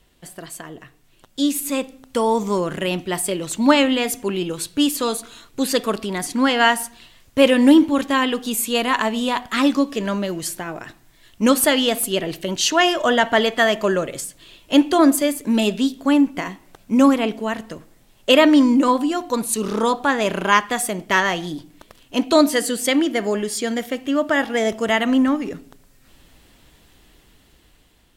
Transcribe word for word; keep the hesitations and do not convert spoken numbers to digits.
nuestra sala. Hice todo, reemplacé los muebles, pulí los pisos, puse cortinas nuevas, pero no importaba lo que hiciera, había algo que no me gustaba. No sabía si era el feng shui o la paleta de colores. Entonces me di cuenta, no era el cuarto. Era mi novio con su ropa de rata sentada ahí. Entonces usé mi devolución de efectivo para redecorar a mi novio.